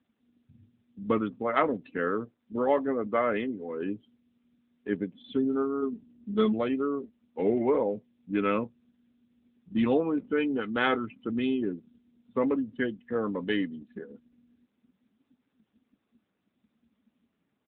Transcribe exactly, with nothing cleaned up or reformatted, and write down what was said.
But it's like, I don't care. We're all going to die anyways. If it's sooner than later, oh well, you know. The only thing that matters to me is somebody take care of my babies here.